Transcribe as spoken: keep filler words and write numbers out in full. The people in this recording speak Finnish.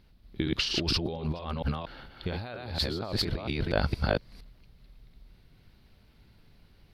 Yksi usko on vanona ja hälhäisellä riittää.